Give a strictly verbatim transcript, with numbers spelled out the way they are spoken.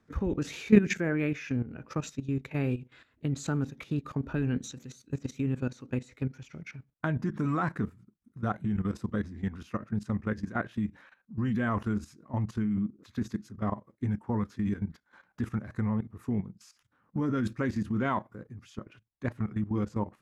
report was huge variation across the U K in some of the key components of this of this universal basic infrastructure. And did the lack of that universal basic infrastructure in some places actually read out as onto statistics about inequality and different economic performance? Were those places without that infrastructure definitely worse off?